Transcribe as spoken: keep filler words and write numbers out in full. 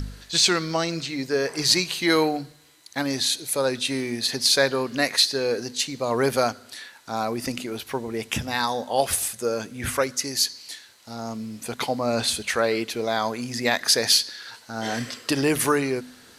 Just to remind you that Ezekiel and his fellow Jews had settled next to the Chebar River. Uh, we think it was probably a canal off the Euphrates um, for commerce, for trade, to allow easy access uh, and delivery of